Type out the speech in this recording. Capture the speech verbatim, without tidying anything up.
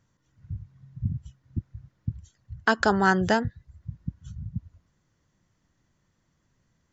а команда